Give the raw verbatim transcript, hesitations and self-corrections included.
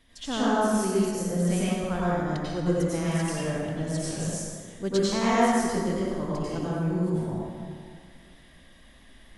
child sleeps in the same apartment with its master and mistress, which adds to the difficulty of removal.